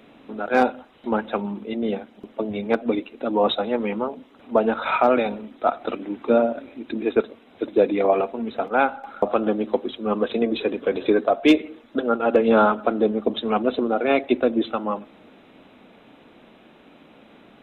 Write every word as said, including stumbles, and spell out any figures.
sebenarnya semacam ini ya, pengingat bagi kita bahwasanya memang banyak hal yang tak terduga itu bisa terjadi ya, walaupun misalnya pandemi covid sembilan belas ini bisa diprediksi, tetapi dengan adanya pandemi covid sembilan belas sebenarnya kita bisa mampu